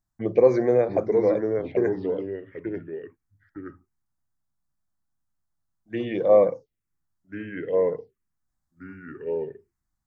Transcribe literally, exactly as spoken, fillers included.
مترازي منها لحد مترازي دلوقتي. منها لحد دلوقتي لحد دلوقتي. دي اه دي اه دي اه